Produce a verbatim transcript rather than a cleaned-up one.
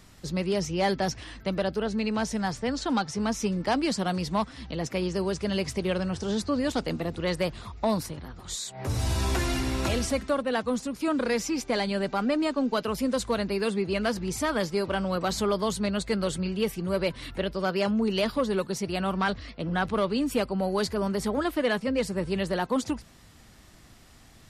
medias y altas, temperaturas mínimas en ascenso, máximas sin cambios ahora mismo en las calles de Huesca, en el exterior de nuestros estudios, la temperatura es de once grados. El sector de la construcción resiste al año de pandemia con cuatrocientas cuarenta y dos viviendas visadas de obra nueva, solo dos menos que en dos mil diecinueve, pero todavía muy lejos de lo que sería normal en una provincia como Huesca, donde según la Federación de Asociaciones de la Construcción